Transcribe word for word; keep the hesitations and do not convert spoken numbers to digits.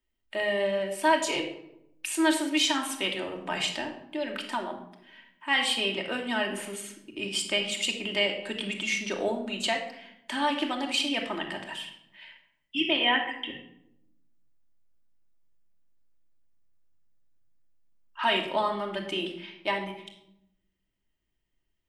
Ee, sadece sınırsız bir şans veriyorum başta. Diyorum ki tamam, her şeyle ön yargısız, işte hiçbir şekilde kötü bir düşünce olmayacak. Ta ki bana bir şey yapana kadar. İyi veya kötü. Hayır, o anlamda değil. Yani